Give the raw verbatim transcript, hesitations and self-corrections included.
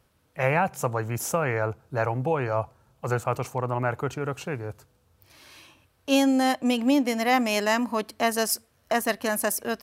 Eljátsza vagy visszaél, lerombolja az ötvenhatos forradalom erkölcsi örökségét? Én még mindig remélem, hogy ez az ezerkilencszázötven